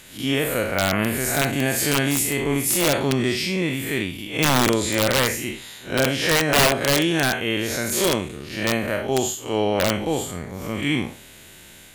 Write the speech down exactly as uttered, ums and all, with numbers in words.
erano incessanti in azione di polizia con decine di feriti e numerosi arresti. La vicenda ucraina e le sanzioni che l'Occidente ha imposto nei confronti di